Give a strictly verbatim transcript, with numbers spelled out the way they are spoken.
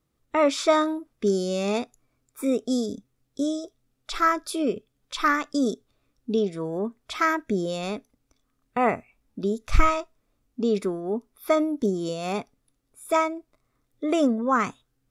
二声别，字义一，差距、差异，例如差别；二，离开，例如分别；三，另外，